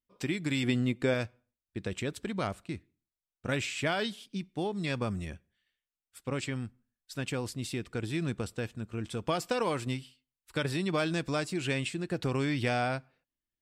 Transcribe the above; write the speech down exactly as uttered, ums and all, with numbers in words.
три гривенника, пятачет с прибавки. Прощай и помни обо мне. Впрочем, сначала снеси эту корзину и поставь на крыльцо. Поосторожней! В корзине бальное платье женщины, которую я